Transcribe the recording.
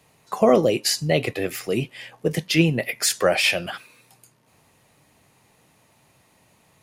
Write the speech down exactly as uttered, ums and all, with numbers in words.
correlates negatively with gene expression.